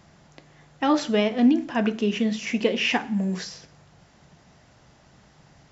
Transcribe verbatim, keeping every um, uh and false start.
Elsewhere earnings publications triggered sharp moves.